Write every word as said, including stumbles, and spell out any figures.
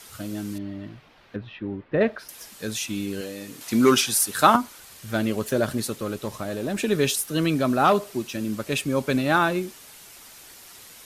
העניין איזשהו טקסט, איזושהי תמלול של שיחה, ואני רוצה להכניס אותו לתוך ה-אל אל אם שלי, ויש סטרימינג גם לאוטפוט, שאני מבקש מ-OpenAI,